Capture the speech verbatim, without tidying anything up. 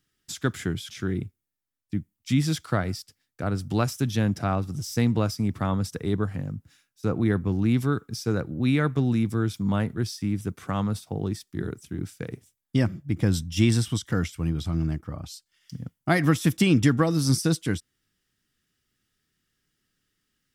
scriptures tree. Through Jesus Christ, God has blessed the Gentiles with the same blessing he promised to Abraham, so that we are believer, so that we are believers might receive the promised Holy Spirit through faith. Yeah, because Jesus was cursed when he was hung on that cross. Yeah. All right, verse fifteen, dear brothers and sisters,